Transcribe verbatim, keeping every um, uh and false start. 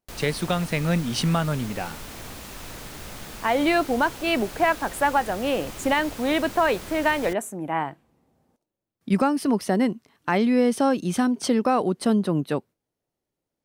재수강생은 이십만 원입니다. 안류 봄학기 목회학 박사과정이 지난 구 일부터 이틀간 열렸습니다. 유광수 목사는 안류에서 이백삼십칠과 오천 종족,